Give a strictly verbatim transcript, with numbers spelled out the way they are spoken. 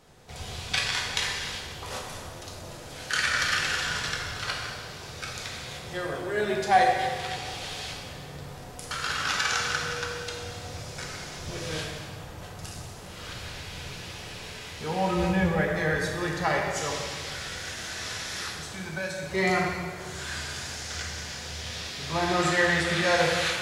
Here we're really tight with the, the old and the new right there. It's really tight, so just do the best you can to blend those areas together.